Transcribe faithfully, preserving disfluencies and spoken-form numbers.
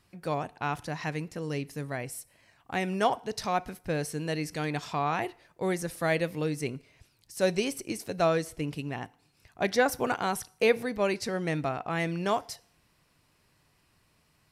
got after having to leave the race. I am not the type of person that is going to hide or is afraid of losing. So this is for those thinking that. I just want to ask everybody to remember I am not